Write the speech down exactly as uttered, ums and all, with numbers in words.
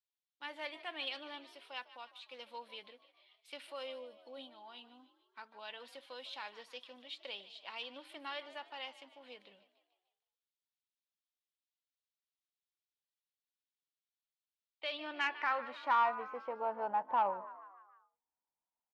Mas ali também, eu não lembro se foi a Pops que levou o vidro, se foi o, o Nhonho agora, ou se foi o Chaves. Eu sei que um dos três. Aí no final eles aparecem com o vidro. Tem o Natal do Chaves. Você chegou a ver o Natal?